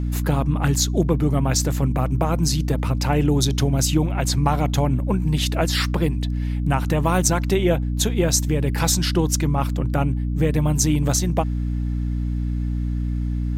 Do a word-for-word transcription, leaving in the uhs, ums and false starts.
Aufgaben als Oberbürgermeister von Baden-Baden sieht der parteilose Thomas Jung als Marathon und nicht als Sprint. Nach der Wahl sagte er, zuerst werde Kassensturz gemacht und dann werde man sehen, was in Baden